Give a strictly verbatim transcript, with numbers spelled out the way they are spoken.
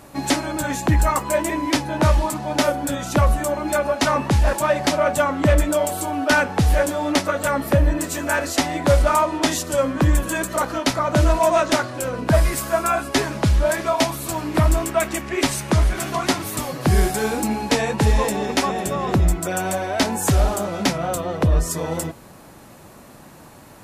Çürümüş bir kahvenin yüzüne vurgun ölmüş. Yazıyorum yazacağım, hep haykıracağım. Yemin olsun ben seni unutacağım. Senin için her şeyi göze almıştım. Yüzük takıp kadınım olacaktın. Ben istemezdim böyle olsun. Yanındaki piç gözünü doyursun. Yürüm dedim ben sana son.